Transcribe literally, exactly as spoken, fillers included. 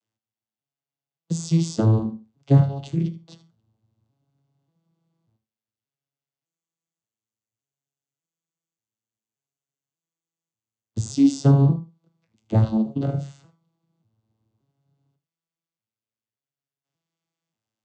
six cent quarante-huit. six cent quarante-neuf.